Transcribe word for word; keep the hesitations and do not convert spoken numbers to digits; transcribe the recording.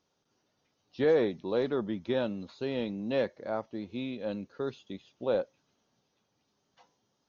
Jade later begins seeing Nick after he and Kirsty split.